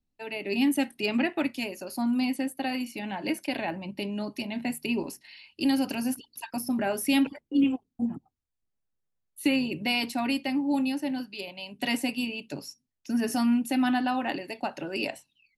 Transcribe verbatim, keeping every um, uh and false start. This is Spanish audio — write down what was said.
Febrero y en septiembre, porque esos son meses tradicionales que realmente no tienen festivos y nosotros estamos acostumbrados siempre mínimo uno. Sí, de hecho ahorita en junio se nos vienen tres seguiditos, entonces son semanas laborales de cuatro días.